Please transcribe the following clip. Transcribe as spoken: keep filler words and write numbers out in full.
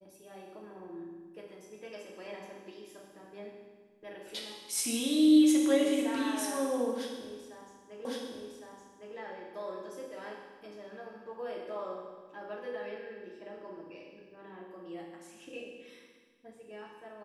Sí, hay como que te dijiste que se pueden hacer pisos también de resina. Sí, se puede hacer Mesas, pisos. mesas, de, gla- mesas, de, claro, de todo. Entonces te van enseñando un poco de todo. Aparte también dijeron como que nos iban a dar comida, así que, así que va a estar bueno.